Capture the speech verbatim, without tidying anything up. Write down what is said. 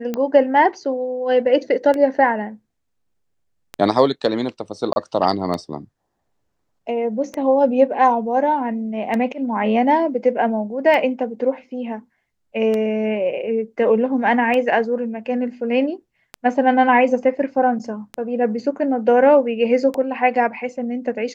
الجوجل مابس وبقيت في إيطاليا فعلا. يعني حاولي تكلميني بتفاصيل اكتر عنها مثلا. آه، بص هو بيبقى عبارة عن أماكن معينة بتبقى موجودة أنت بتروح فيها. آه، تقول لهم أنا عايز أزور المكان الفلاني. مثلا أنا عايزة أسافر فرنسا، فبيلبسوك النضارة وبيجهزوا كل حاجة بحيث إن أنت تعيش